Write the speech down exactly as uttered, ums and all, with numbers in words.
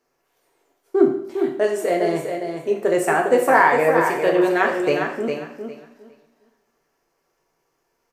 Hm, das ist eine, das ist eine interessante Frage, Frage, wenn man sich darüber nachdenkt.